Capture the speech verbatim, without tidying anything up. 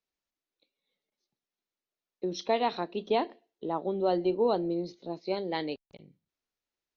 Euskara jakiteak lagundu ahal digu administrazioan lan egiten.